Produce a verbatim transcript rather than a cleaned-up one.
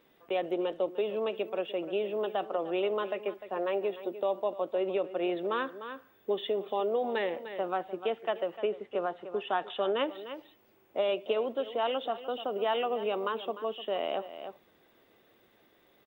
ότι αντιμετωπίζουμε και προσεγγίζουμε τα προβλήματα και τις ανάγκες του τόπου από το ίδιο πρίσμα, που συμφωνούμε σε βασικές κατευθύνσεις και βασικούς άξονες ε, και ούτως ή άλλως αυτός ο διάλογος για μας, όπως ε,